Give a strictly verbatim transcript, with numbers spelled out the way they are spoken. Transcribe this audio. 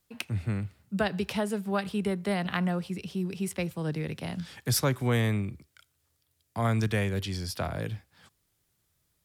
Mm-hmm. But because of what he did then, I know he's, he, he's faithful to do it again. It's like when on the day that Jesus died,